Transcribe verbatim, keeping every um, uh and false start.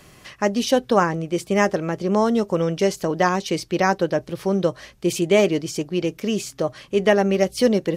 A diciotto anni, destinata al matrimonio con un gesto audace ispirato dal profondo desiderio di seguire Cristo e dall'ammirazione per